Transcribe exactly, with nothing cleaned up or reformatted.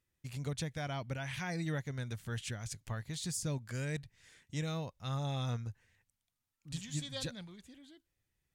you can go check that out. But I highly recommend the first Jurassic Park. It's just so good, you know. Um, did you see that ju- in the movie theaters? Dude?